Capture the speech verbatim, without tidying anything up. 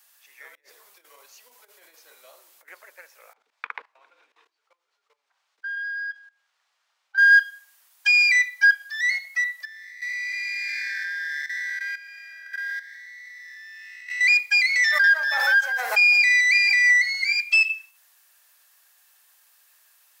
Si, je... Écoutez, bon, si vous préférez celle-là... Je préfère celle-là.